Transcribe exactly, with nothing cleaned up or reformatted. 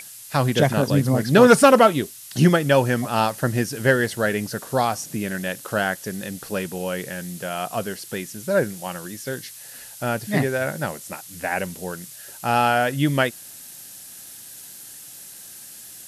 how he does Jeff not like sports. No, that's not about you. You might know him uh, from his various writings across the internet, Cracked and, and Playboy and uh, other spaces that I didn't want to research uh, to figure yeah. that out. No, it's not that important. Uh, you might